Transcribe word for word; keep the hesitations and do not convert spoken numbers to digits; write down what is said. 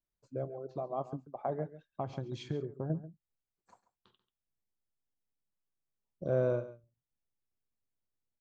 افلام ويطلع معاه فيلم حاجه عشان يشهره، فاهم؟ آه